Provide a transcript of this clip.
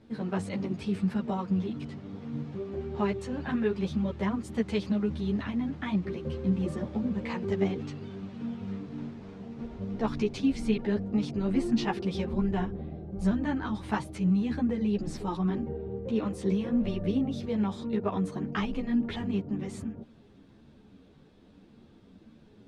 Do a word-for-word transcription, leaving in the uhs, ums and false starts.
was in den Tiefen verborgen liegt. Heute ermöglichen modernste Technologien einen Einblick in diese unbekannte Welt. Doch die Tiefsee birgt nicht nur wissenschaftliche Wunder, sondern auch faszinierende Lebensformen, die uns lehren, wie wenig wir noch über unseren eigenen Planeten wissen.